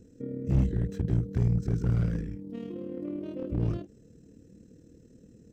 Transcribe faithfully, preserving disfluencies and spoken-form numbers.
eager to do things as I want